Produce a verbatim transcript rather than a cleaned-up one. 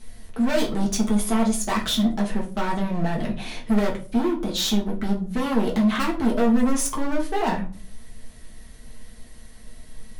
greatly to the satisfaction of her father and mother, who had feared that she would be very unhappy over this school affair.